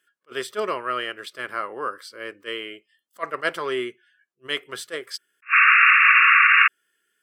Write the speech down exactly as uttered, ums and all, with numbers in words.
but they still don't really understand how it works, and they fundamentally make mistakes.